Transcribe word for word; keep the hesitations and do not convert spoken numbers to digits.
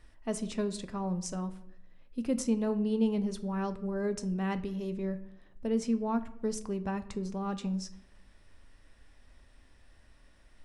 as he chose to call himself. He could see no meaning in his wild words and mad behavior, but as he walked briskly back to his lodgings,